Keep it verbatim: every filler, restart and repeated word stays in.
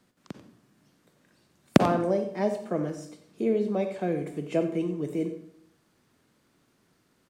Finally, as promised, here is my code for jumping within